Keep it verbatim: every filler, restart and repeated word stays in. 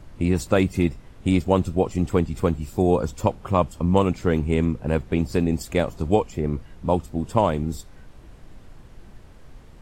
He has stated he is one to watch in twenty twenty-four as top clubs are monitoring him and have been sending scouts to watch him multiple times.